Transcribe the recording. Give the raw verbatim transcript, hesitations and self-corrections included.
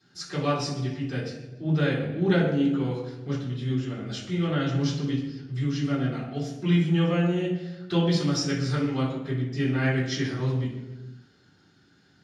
Vláda si bude pýtať údaje o úradníkoch, môže to byť využívané na špionáž, môže to byť využívané na ovplyvňovanie. To by som asi tak zhrnul ako keby tie najväčšie hrozby.